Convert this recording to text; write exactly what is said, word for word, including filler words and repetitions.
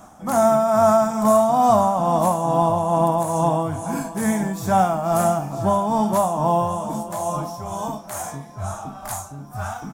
من وای این شب